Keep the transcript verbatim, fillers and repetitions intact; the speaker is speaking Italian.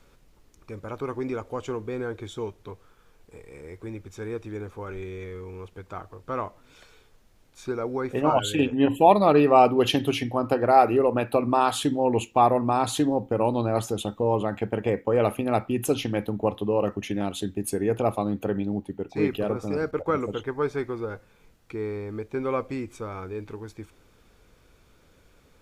temperatura quindi la cuociono bene anche sotto, e quindi in pizzeria ti viene fuori uno spettacolo. Però se la vuoi E no, sì, il fare... mio forno arriva a duecentocinquanta gradi, io lo metto al massimo, lo sparo al massimo, però non è la stessa cosa, anche perché poi alla fine la pizza ci mette un quarto d'ora a cucinarsi, in pizzeria te la fanno in tre minuti, per cui è Sì, chiaro che potresti, non è è per quello, perché poi sai cos'è? Che mettendo la pizza dentro questi